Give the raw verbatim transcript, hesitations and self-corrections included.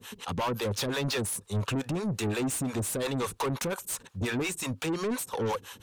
about their challenges, including delays in the signing of contracts, delays in payments, or